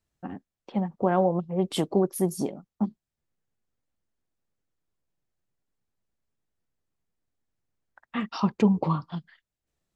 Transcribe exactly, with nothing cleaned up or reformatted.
啊，天呐，果然我们还是只顾自己了。好中国啊！